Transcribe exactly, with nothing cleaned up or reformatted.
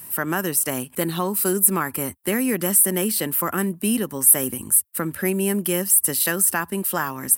For Mother's Day, then Whole Foods Market. They're your destination for unbeatable savings. From premium gifts to show-stopping flowers,